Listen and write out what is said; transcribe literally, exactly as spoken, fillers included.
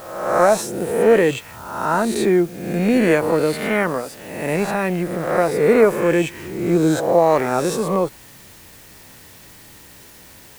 press the footage onto the media for those cameras. And anytime you compress video footage, you lose quality. Now this is most